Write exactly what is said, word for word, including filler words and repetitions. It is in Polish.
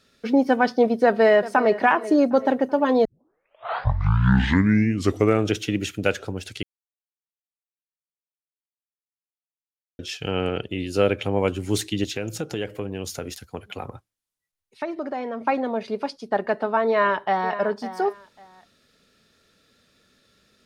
Różnicę właśnie widzę w, w samej kreacji, bo targetowanie... Jeżeli zakładając, że chcielibyśmy dać komuś taki i zareklamować wózki dziecięce, to jak powinien ustawić taką reklamę? Facebook daje nam fajne możliwości targetowania rodziców.